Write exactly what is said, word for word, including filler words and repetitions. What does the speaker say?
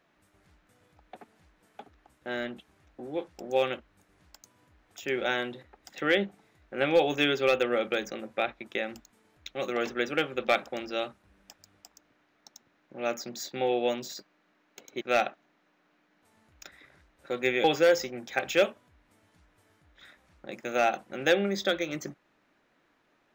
and one, two, and three. And then what we'll do is we'll add the rotor blades on the back again. Not the rotor blades, whatever the back ones are. We'll add some small ones like that. So I'll give you a pause there so you can catch up. Like that. And then when you start getting into